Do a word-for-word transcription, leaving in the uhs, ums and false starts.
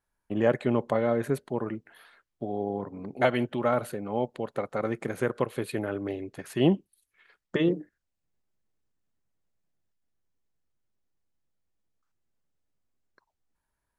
familiar que uno paga a veces por, el- por mm, aventurarse, ¿no? Por tratar de crecer profesionalmente, ¿sí? Pe-